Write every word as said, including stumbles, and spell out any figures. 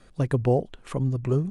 like a bolt from the blue.